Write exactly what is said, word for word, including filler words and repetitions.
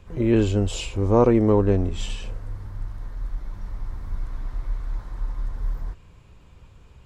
Yuzen ṣṣber i yimawlan-is.